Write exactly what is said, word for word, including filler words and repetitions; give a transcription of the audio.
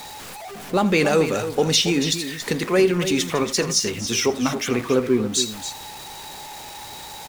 Land being over or misused can degrade and reduce productivity and disrupt natural equilibriums.